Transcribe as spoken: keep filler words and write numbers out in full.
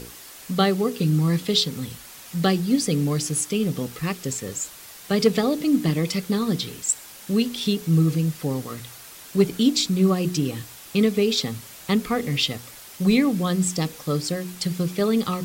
By working more efficiently, by using more sustainable practices, by developing better technologies, we keep moving forward. With each new idea, innovation, and partnership, we're one step closer to fulfilling our